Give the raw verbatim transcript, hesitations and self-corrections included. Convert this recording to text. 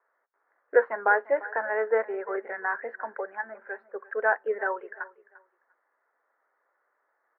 Los embalses, canales de riego y drenajes componían la infraestructura hidráulica.